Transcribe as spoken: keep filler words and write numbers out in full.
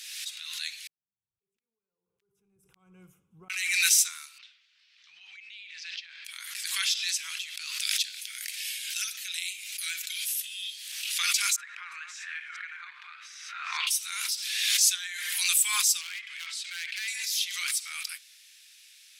building. Britain is kind of running in the sand, and what we need is a jetpack. The question is, how do you build that jetpack? Luckily, I've got four fantastic panelists here who are going to help us uh, answer that. So, on the far side, we have Sumaya Keynes. She writes about